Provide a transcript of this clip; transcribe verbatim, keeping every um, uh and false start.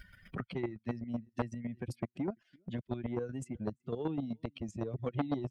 porque desde mi, desde mi perspectiva yo podría decirle todo y de que se va a morir y